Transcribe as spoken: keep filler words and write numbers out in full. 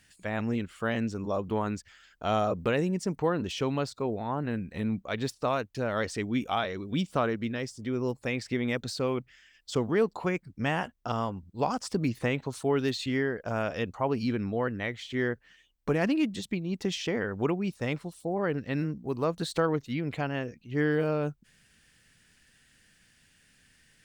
family and friends and loved ones. Uh, but I think it's important. The show must go on. And and I just thought, uh, or I say we, I, we thought it'd be nice to do a little Thanksgiving episode. So real quick, Matt, um, lots to be thankful for this year, uh, and probably even more next year. But I think it'd just be neat to share. What are we thankful for? And and would love to start with you and kind of hear, uh,